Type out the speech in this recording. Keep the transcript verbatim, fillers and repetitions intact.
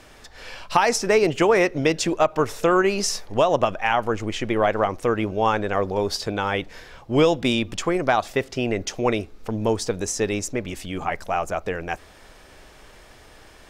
Highs today, enjoy it, mid to upper thirties, well above average. We should be right around thirty-one, and our lows tonight will be between about fifteen and twenty for most of the cities, maybe a few high clouds out there in that.